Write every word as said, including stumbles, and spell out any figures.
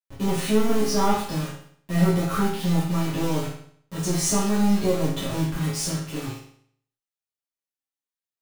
In a few minutes after, I heard the creaking of my door, as if someone endeavored to open it softly.